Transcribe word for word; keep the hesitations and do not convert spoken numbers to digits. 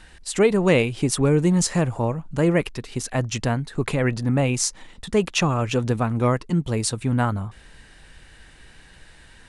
Straight away His Worthiness Herhor directed his adjutant, who carried the mace, to take charge of the vanguard in place of Eunana.